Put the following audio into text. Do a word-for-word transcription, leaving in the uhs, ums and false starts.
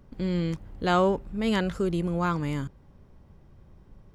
อืมแล้วไม่งั้นคืนนี้มึงว่างไหมอ่ะ